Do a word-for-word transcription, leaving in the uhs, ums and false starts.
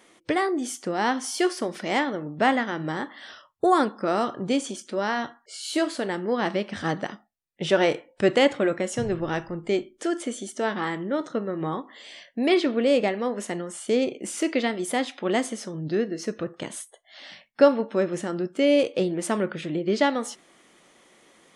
plein d'histoires sur son frère, donc Balarama, ou encore des histoires sur son amour avec Radha. J'aurai peut-être l'occasion de vous raconter toutes ces histoires à un autre moment, mais je voulais également vous annoncer ce que j'envisage pour la saison deux de ce podcast. Comme vous pouvez vous en douter, et il me semble que je l'ai déjà mentionné,